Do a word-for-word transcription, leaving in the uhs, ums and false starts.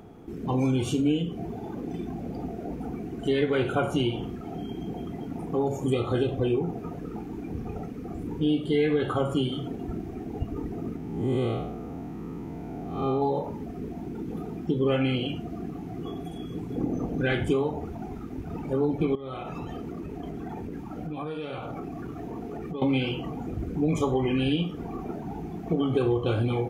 Amuni sini care by Kharti our Puja Kajak Payu. He care by Kharti our Tiburani Rajo, Evo Tibura Maharaja Romi Mungsabulini, Ubul Devota, you know.